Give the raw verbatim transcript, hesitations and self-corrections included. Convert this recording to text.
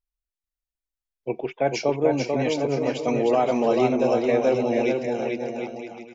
Al costat s'obre una finestra rectangular amb la llinda de pedra monolítica.